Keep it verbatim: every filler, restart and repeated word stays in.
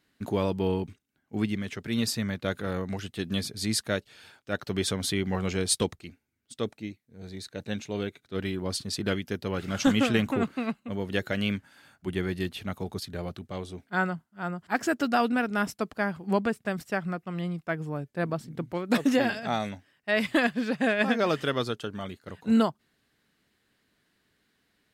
alebo uvidíme, čo prinesieme, tak môžete dnes získať. Takto by som si možno, že stopky. Stopky získa ten človek, ktorý vlastne si dá vytetovať našu myšlienku, lebo vďaka ním bude vedieť, nakoľko si dáva tú pauzu. Áno, áno. Ak sa to dá odmerať na stopkách, vôbec ten vzťah na tom není tak zle. Treba si to povedať. Stopky, áno. Hej, že... Tak ale treba začať malých krokov. No.